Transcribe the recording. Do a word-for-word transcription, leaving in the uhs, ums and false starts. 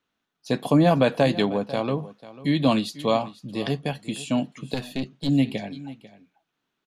Cette première bataille de Waterloo eut dans l'histoire des répercussions tout à fait inégales.